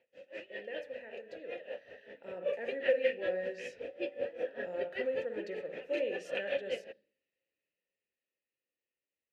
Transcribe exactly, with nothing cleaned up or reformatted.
And that's what happened too. Um, everybody was uh, coming from a different place, not just